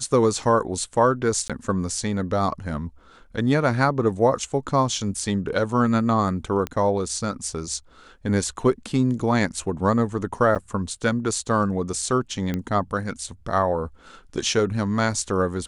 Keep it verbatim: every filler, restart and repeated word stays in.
as though his heart was far distant from the scene about him, and yet a habit of watchful caution seemed ever and anon to recall his senses, and his quick, keen glance would run over the craft from stem to stern with a searching and comprehensive power that showed him master of his